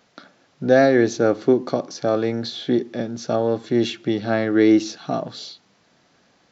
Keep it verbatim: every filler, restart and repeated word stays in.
There IS A Food Court Selling Sweet and Sour Fish behind Rey's House